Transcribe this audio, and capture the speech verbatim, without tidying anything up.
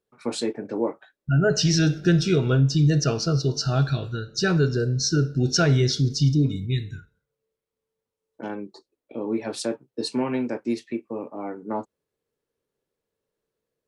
for Satan to work. 那其实根据我们今天早上所查考的，这样的人是不在耶稣基督里面的。And uh, we have said this morning that these people are not